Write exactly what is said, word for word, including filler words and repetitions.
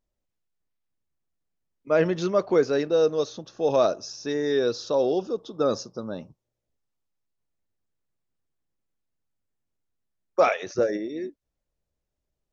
Mas me diz uma coisa, ainda no assunto forró, você só ouve ou tu dança também? Pá, isso aí.